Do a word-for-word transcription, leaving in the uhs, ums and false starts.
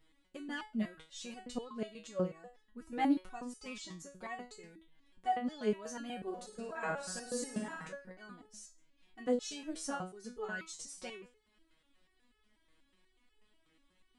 In that note, she had told Lady Julia, with many protestations of gratitude, that Lily was unable to go out so soon after her illness, and that she herself was obliged to stay with